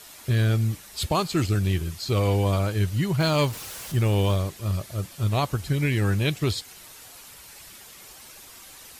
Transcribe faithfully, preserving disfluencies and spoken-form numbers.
and sponsors are needed. So uh, if you have, you know, uh, uh, an opportunity or an interest